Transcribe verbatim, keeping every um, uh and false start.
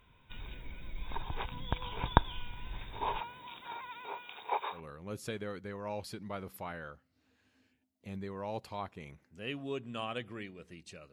Let's say they were, they were all sitting by the fire, and they were all talking. They would not agree with each other.